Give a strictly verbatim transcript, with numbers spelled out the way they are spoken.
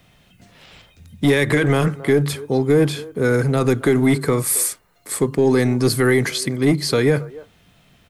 Yeah, good man. Good, all good. Uh, another good week of football in this very interesting league. So yeah.